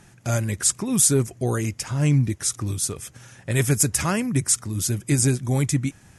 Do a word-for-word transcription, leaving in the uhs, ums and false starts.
an exclusive or a timed exclusive? And if it's a timed exclusive, is it going to be